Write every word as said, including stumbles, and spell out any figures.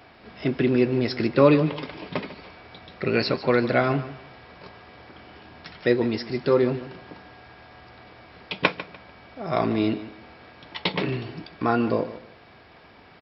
imprimir mi escritorio. Regreso a CorelDRAW, pego mi escritorio, a mi, mando